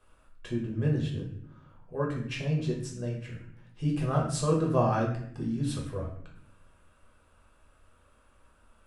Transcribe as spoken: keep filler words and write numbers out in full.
to diminish it or to change its nature. He cannot so divide the usufruct